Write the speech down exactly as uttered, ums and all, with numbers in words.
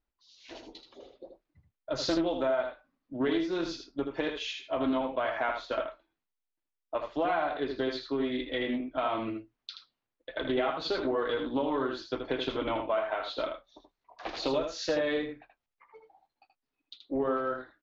a symbol that raises the pitch of a note by a half step. A flat is basically a, um, the opposite, where it lowers the pitch of a note by a half step. So let's say we're